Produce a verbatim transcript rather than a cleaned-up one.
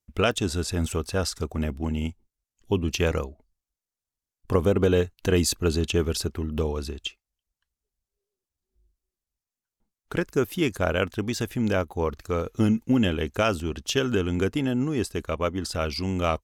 place să se însoțească cu nebunii, o duce rău. Proverbele treisprezece, versetul douăzeci. Cred că fiecare ar trebui să fim de acord că, în unele cazuri, cel de lângă tine nu este capabil să ajungă